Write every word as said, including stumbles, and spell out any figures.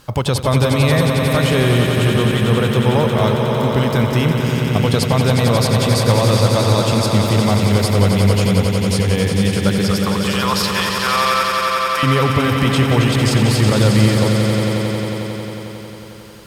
A počas pandémie, takže že dobrý, dobre to bolo a kúpili ten tým a počas pandémie vlastne čínska vláda zakázala čínskym firmám investovať mimo Čínu. Myslím, že niečo také sa stalo. Čiže vlastne tým je úplne v piči, požičky si musí brať, aby